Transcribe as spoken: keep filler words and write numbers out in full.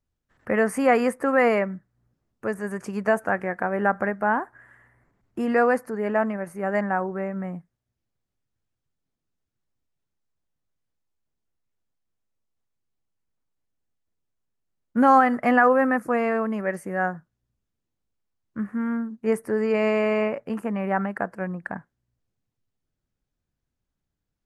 Pero sí, ahí estuve pues desde chiquita hasta que acabé la prepa y luego estudié la universidad en la U V M. No, en, en la U V M fue universidad. Ujú, y estudié ingeniería mecatrónica.